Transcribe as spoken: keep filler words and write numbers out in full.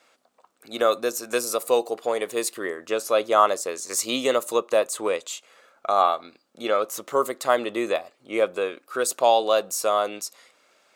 you know, this this is a focal point of his career, just like Giannis is. Is he going to flip that switch? Um, you know, it's the perfect time to do that. You have the Chris Paul-led Suns.